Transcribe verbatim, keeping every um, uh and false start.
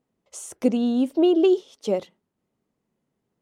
Skriv mi lyhtjer.